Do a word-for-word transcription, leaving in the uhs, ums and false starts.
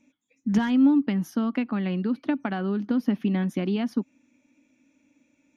Diamond pensó que con la industria para adultos se financiaría su